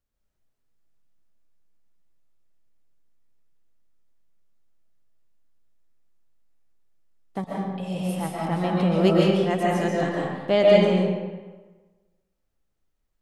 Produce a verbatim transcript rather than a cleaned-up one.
Exactamente, uy, qué frase sota. Pero tiene,